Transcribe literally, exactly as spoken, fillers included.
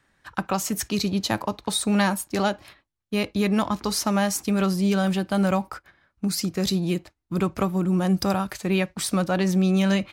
A klasický řidičák od osmnácti let je jedno a to samé s tím rozdílem, že ten rok musíte řídit v doprovodu mentora, který, jak už jsme tady zmínili,